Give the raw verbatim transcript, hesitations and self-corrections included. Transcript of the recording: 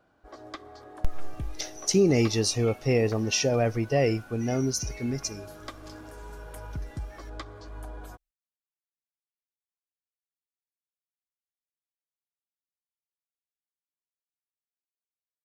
Teenagers who appeared on the show every day were known as the Committee.